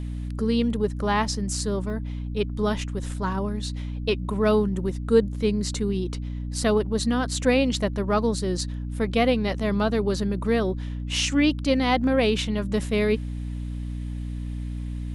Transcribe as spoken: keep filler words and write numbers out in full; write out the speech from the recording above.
gleamed with glass and silver, it blushed with flowers, it groaned with good things to eat, so it was not strange that the Ruggleses, forgetting that their mother was a McGrill, shrieked in admiration of the fairy